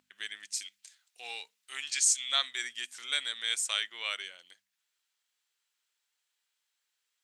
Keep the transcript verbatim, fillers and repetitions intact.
benim için. O öncesinden beri getirilen emeğe saygı var yani.